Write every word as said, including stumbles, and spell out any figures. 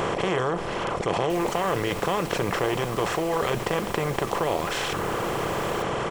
Here, the whole army concentrated before attempting to cross.